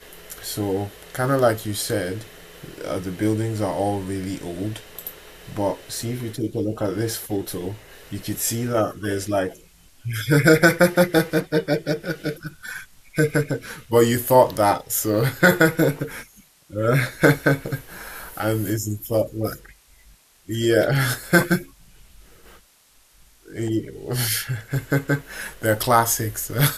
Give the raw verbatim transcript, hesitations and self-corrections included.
So kind of like you said, uh, the buildings are all really old. But see if you take a look at this photo, you could see that there's like but you thought that, so and it's in fact like yeah. Yeah. They're classics.